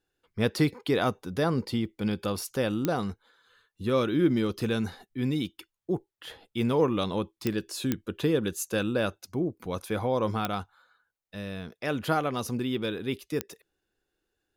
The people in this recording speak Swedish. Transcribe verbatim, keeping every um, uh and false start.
Men jag tycker att den typen av ställen gör Umeå till en unik ort i Norrland och till ett supertrevligt ställe att bo på. Att vi har de här eh, eldsjälarna som driver riktigt